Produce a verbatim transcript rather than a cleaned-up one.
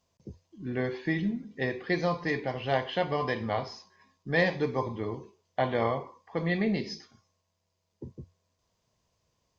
Le film est présenté par Jacques Chaban-Delmas, maire de Bordeaux, alors Premier ministre.